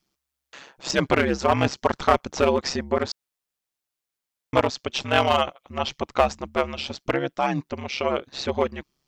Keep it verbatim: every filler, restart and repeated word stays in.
Всім привіт, з вами Спортхаб і це Олексій Борис. Ми розпочнемо наш подкаст, напевно, що з привітань, тому що сьогодні